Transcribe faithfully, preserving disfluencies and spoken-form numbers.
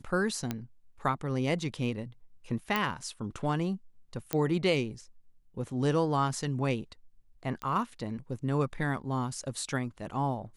person, properly educated, can fast from twenty to forty days with little loss in weight and often with no apparent loss of strength at all.